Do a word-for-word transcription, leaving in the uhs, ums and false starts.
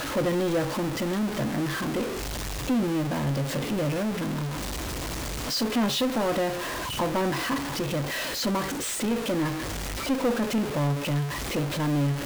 på den nya kontinenten än hade ingen värde för erövrarna. Så kanske var det av barmhärtighet som aztekerna fick åka tillbaka till planet